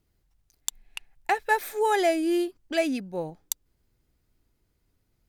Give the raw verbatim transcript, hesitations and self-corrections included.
Eƒe fuwo le ɣi kple yibɔ.